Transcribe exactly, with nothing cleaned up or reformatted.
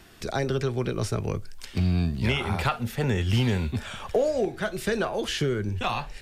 Ein Drittel wohnt in Osnabrück. Mm, ja. Nee, in Kattenfenne, Lienen. Oh, Kattenfenne, auch schön. Ja.